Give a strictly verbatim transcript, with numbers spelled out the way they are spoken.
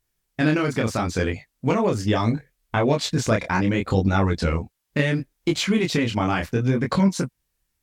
And I know it's going to sound silly. When I was young, I watched this like anime called Naruto, and it really changed my life. The, the, the concept